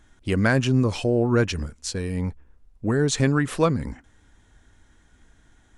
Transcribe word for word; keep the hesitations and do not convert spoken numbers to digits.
He imagined the whole regiment saying, "Where's Henry Fleming?"